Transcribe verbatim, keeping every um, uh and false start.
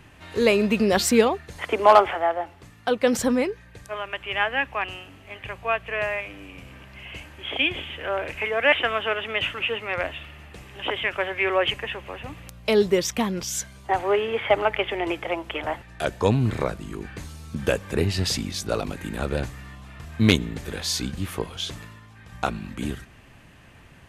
La indignació? Estic molt enfadada. El cansament? A la matinada, quan entre quatre i, i sis, aquella hora són les hores més fluixes meves. No sé si és una cosa biològica, suposo. El descans. Avui sembla que és una nit tranquil·la. A Com Ràdio, de tres a sis de la matinada, mentre sigui fosc, amb Vir